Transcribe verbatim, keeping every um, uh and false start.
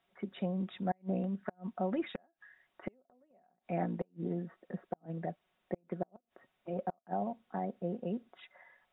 to change my name from Alicia to Aaliyah, and they used a spelling that they developed, A L L I A H,